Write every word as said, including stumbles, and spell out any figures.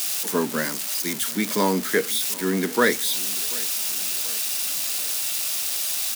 program leads week-long trips during the breaks.